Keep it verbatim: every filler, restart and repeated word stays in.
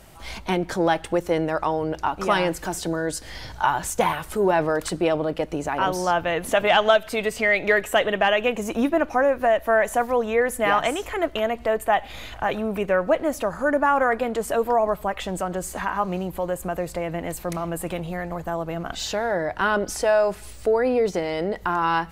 and collect within their own uh, clients, yeah. customers, uh, staff, whoever, to be able to get these items. I love it. Stephanie, I love too just hearing your excitement about it again, because you've been a part of it for several years now. Yes. Any kind of anecdotes that uh, you've either witnessed or heard about, or again, just overall reflections on just how meaningful this Mother's Day event is for mamas again here in North Alabama? Sure. Um, so four years in, uh,